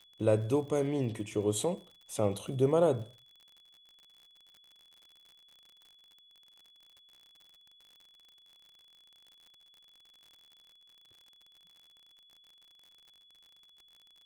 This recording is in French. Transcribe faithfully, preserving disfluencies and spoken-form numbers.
La dopamine que tu ressens, c'est un truc de malade.